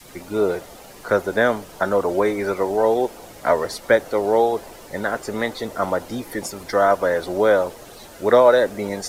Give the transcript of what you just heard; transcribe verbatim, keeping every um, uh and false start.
be good. Because of them, I know the ways of the road. I respect the road. And not to mention, I'm a defensive driver as well. With all that being